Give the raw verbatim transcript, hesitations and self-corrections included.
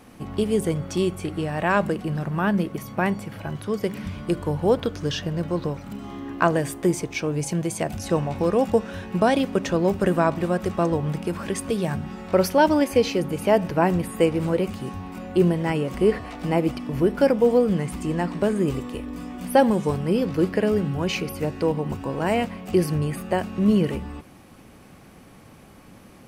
І візантійці, і араби, і нормани, іспанці, французи, і кого тут лише не було. Але з тисяча вісімдесят сьомого року Барі почало приваблювати паломників-християн. Прославилися шістдесят два місцеві моряки, імена яких навіть викарбували на стінах базиліки. Саме вони викрали мощі Святого Миколая із міста Міри.